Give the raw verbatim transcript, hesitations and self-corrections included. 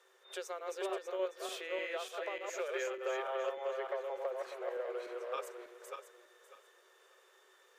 Ce s-a întâmplat tot și ușor, dar muzica fantastică.